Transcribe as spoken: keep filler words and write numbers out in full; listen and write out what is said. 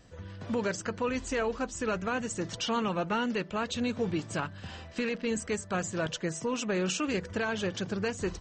Bugarska policija uhapsila dvadeset članova bande plaćenih ubica. Filipinske spasilačke službe još uvijek traže četrdeset